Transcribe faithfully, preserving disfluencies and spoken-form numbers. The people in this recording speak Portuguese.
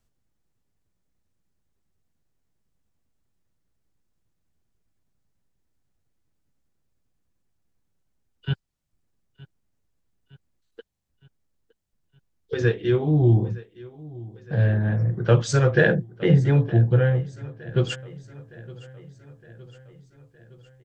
Pois é, eu, é, eu tava precisando até perder um pouco, né? Porque eu